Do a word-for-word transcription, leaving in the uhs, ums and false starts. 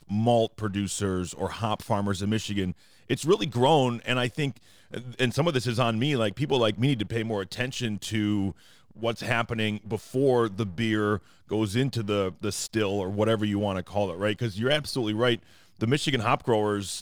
malt producers or hop farmers in Michigan. It's really grown, and I think, and some of this is on me, like people like me need to pay more attention to what's happening before the beer goes into the the still or whatever you want to call it, right? Because you're absolutely right. The Michigan hop growers,